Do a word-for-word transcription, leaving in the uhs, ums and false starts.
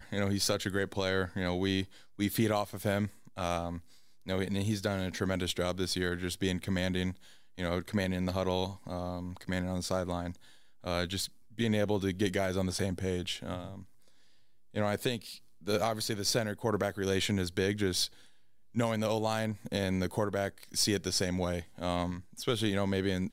You know, he's such a great player. You know, we we feed off of him. Um, you know, and he's done a tremendous job this year, just being commanding. You know, commanding in the huddle, um, commanding on the sideline, uh, just being able to get guys on the same page. Um, you know, I think the obviously the center quarterback relation is big. Just knowing the O-line and the quarterback see it the same way, um, especially, you know, maybe in